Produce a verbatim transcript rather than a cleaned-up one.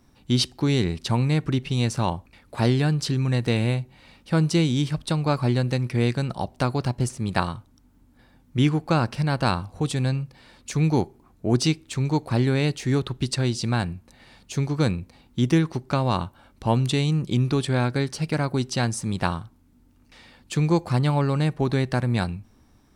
이십구 일 정례 브리핑에서 관련 질문에 대해 현재 이 협정과 관련된 계획은 없다고 답했습니다. 미국과 캐나다, 호주는 중국, 오직 중국 관료의 주요 도피처이지만 중국은 이들 국가와 범죄인 인도 조약을 체결하고 있지 않습니다. 중국 관영 언론의 보도에 따르면